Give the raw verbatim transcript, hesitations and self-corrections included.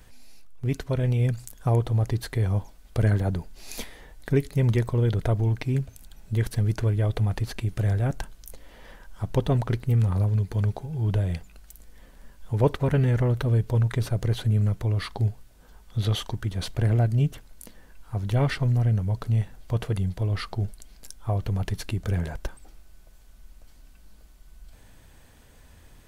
Vytvorenie automatického prehľadu. Kliknem kdekoľvek do tabuľky, kde chcem vytvoriť automatický prehľad a potom kliknem na hlavnú ponuku údaje. V otvorenej roletovej ponuke sa presuniem na položku Zoskupiť a sprehľadniť a v ďalšom norenom okne potvrdím položku Automatický prehľad.